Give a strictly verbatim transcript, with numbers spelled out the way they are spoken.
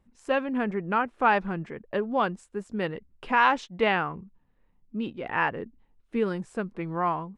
Seven hundred, not five hundred. At once, this minute. Cash down. Mitya added, feeling something wrong.